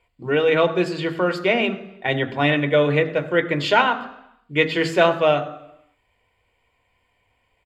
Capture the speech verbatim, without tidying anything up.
Really hope this is your first game and you're planning to go hit the frickin' shop. Get yourself a